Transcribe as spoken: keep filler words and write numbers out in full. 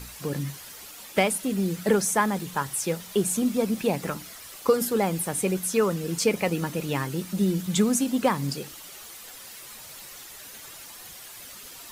Testi di Rossana Di Fazio e Silvia Di Pietro. Consulenza, selezione e ricerca dei materiali di Giusy Di Gangi.